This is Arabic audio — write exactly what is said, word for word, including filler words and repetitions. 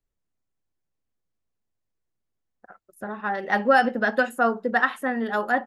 بصراحة الأجواء بتبقى تحفة، وبتبقى أحسن الأوقات